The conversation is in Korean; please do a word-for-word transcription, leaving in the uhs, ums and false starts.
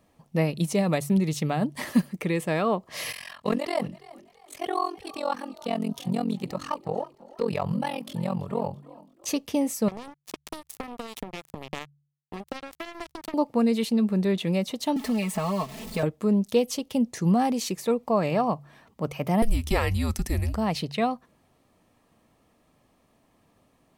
네, 이제야 말씀드리지만 그래서요. 오늘은 새로운 피디와 함께하는 기념이기도 하고 또 연말 기념으로 치킨송 신청곡 보내주시는 분들 중에 추첨 통해서 열 분께 치킨 두 마리씩 쏠 거예요. 뭐 대단한 얘기 아니어도 되는 거 아시죠?